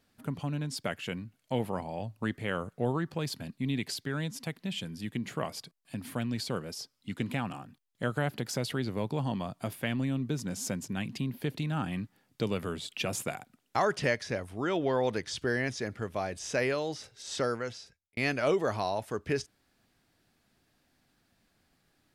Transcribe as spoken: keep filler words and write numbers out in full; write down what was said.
component inspection, overhaul, repair, or replacement, you need experienced technicians you can trust and friendly service you can count on. Aircraft Accessories of Oklahoma, a family-owned business since nineteen fifty-nine, delivers just that. Our techs have real-world experience and provide sales, service, and overhaul for piston